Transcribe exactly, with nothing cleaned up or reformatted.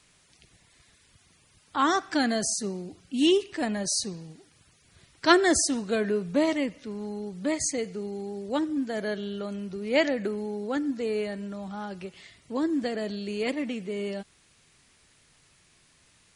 ಆ ಕನಸು ಈ ಕನಸು, ಕನಸುಗಳು ಬೆರೆತು ಬೆಸೆದು ಒಂದರಲ್ಲೊಂದು ಎರಡು ಒಂದೇ ಅನ್ನೋ ಹಾಗೆ ಒಂದರಲ್ಲಿ ಎರಡಿದೆ